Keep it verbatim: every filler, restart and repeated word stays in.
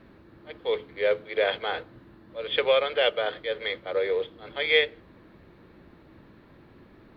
و کشتیگر بی‌رحمت، بارش باران در برخی از محورهای استان‌های